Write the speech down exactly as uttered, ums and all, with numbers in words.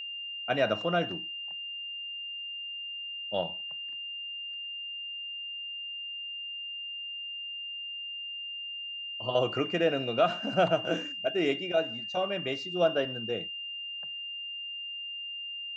아니야, 나 호날두. 어. 어, 그렇게 되는 건가? 하여튼 얘기가 처음에 메시 좋아한다 했는데